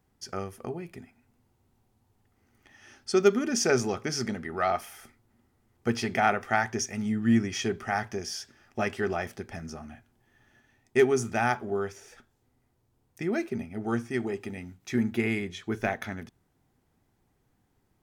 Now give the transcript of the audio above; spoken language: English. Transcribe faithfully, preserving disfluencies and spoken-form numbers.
of awakening. So the Buddha says, look, this is going to be rough, but you got to practice, and you really should practice like your life depends on it. It was that worth the awakening, worth the awakening to engage with that kind of